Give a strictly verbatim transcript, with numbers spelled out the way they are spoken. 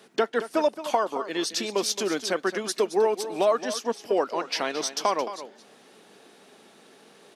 Doctor Philip Carver and his team of students have produced the world's largest report on China's tunnels.